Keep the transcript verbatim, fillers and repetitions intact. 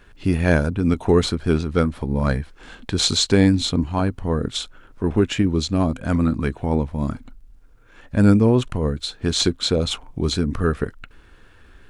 He had, in the course of his eventful life, to sustain some high parts for which he was not eminently qualified, and in those parts his success was imperfect.